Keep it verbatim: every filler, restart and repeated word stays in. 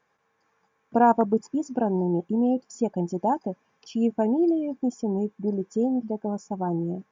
Право быть избранными имеют все кандидаты, чьи фамилии внесены в бюллетень для голосования.